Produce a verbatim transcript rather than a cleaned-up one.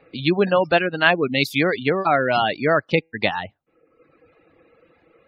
You would know better than I would, Mace. You're you're our uh, you're our kicker guy.